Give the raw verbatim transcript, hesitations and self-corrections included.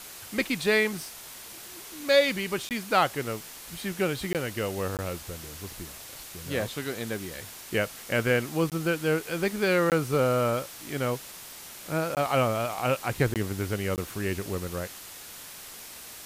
Mickie James, maybe, but she's not gonna. She's gonna. She's gonna go where her husband is. Let's be honest. You know? Yeah, she'll go N W A. Yep. And then wasn't there? there I think there was a. Uh, you know, uh, I don't know. I, I can't think if there's any other free agent women, right?